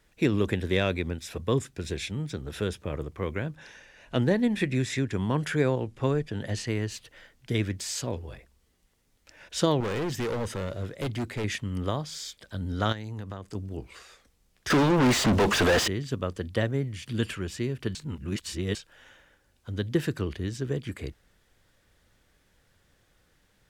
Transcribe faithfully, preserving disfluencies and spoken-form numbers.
He'll look into the arguments for both positions in the first part of the programme, and then introduce you to Montreal poet and essayist David Solway. Solway is the author of Education Lost and Lying About the Wolf, two recent books of essays about the damaged literacy of Saint Louis and the difficulties of educating.